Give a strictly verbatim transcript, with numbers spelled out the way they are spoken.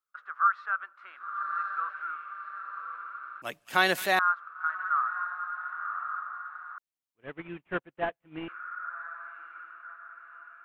To verse seventeen, which I'm going to go through like kind of fast, but kind of not. Whatever you interpret that to mean.